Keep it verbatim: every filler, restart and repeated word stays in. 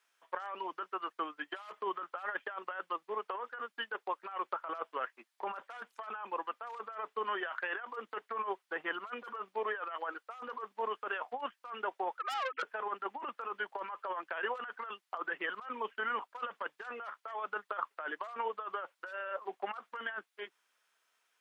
پرانو دلته د سبزیجاتو دلته هغه شیان باید مزدورو ته وکړل شي د کوکنارو څخه لاس واخلي. کومه تاسفانه مربوطه وزارتونو یا خیریه بنسټونو د هلمند د مزدورو یا د افغانستان د مزدورو سره خصوصا د کوکنارو د کروندګرو سره دوی کومک او همکاري ونه کړل او د هلمند مسؤلین خپله په جنګ اخته وه. دلته طالبانو د حکومت په منځ کې